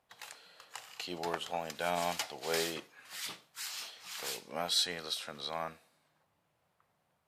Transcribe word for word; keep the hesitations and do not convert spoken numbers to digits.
Keyboard's holding down, the weight, a little messy. Let's turn this on.